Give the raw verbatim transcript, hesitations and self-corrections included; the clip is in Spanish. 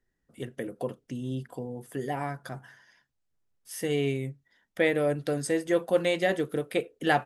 y el pelo cortico, flaca. Sí, pero entonces yo con ella, yo creo que la